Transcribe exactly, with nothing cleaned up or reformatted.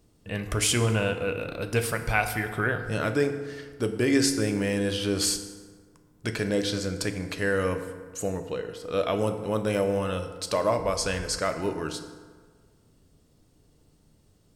and pursuing a, a, a different path for your career? Yeah, I think the biggest thing, man, is just the connections and taking care of former players. I want one thing I want to start off by saying is Scott Woodward's